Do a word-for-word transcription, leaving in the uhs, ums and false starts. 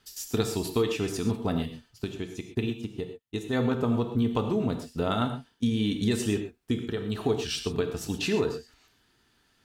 стрессоустойчивости, ну, в плане устойчивости к критике. Если об этом вот не подумать, да, и если ты прям не хочешь, чтобы это случилось,